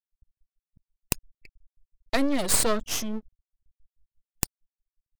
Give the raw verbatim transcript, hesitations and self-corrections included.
Enye sɔtsu.